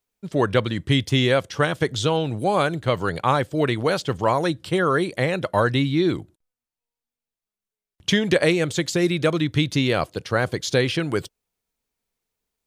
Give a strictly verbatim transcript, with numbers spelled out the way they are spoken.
For W P T F Traffic Zone one, covering I forty west of Raleigh, Cary, and R D U. Tune to A M six eighty W P T F, the traffic station with